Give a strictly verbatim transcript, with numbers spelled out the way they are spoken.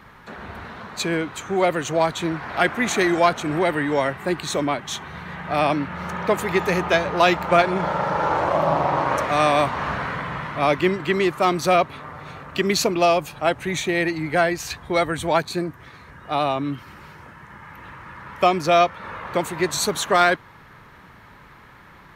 to, to whoever's watching. I appreciate you watching, whoever you are. Thank you so much. Um, don't forget to hit that like button. Uh, uh, give, give me a thumbs up. Give me some love. I appreciate it, you guys, whoever's watching. Um, thumbs up. Don't forget to subscribe.